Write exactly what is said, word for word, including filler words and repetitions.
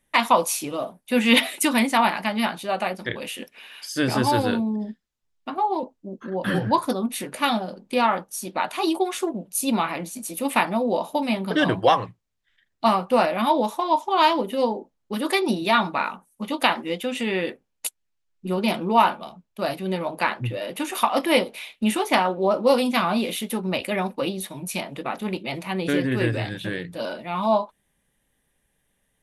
太好奇了，就是就很想往下看，就想知道到底怎么对，回事。是然后，是是是，然后我我我我可能只看了第二季吧，它一共是五季吗？还是几季？就反正我后面可我有点能，忘了。哦，对，然后我后后来我就我就跟你一样吧，我就感觉就是有点乱了，对，就那种感嗯觉，就是好，呃，对，你说起来，我我有印象，好像也是，就每个人回忆从前，对吧？就里面他那些对对对对队员什么对对，的，然后。